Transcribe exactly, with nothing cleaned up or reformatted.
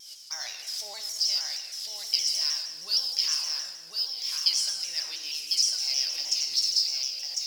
All right, the fourth tip all right, the fourth is that willpower, willpower is something that we need to pay attention to.